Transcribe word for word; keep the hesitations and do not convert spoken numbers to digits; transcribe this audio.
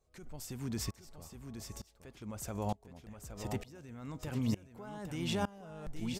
Que pensez-vous de cette histoire? Pensez-vous de cette histoire? Faites-le moi savoir en commentaire. Cet épisode est maintenant terminé. Quoi déjà? Oui,